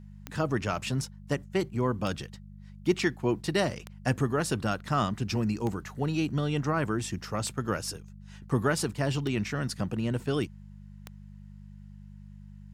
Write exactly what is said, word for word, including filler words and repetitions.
coverage options that fit your budget. Get your quote today at Progressive dot com to join the over twenty-eight million drivers who trust Progressive. Progressive Casualty Insurance Company and Affiliates.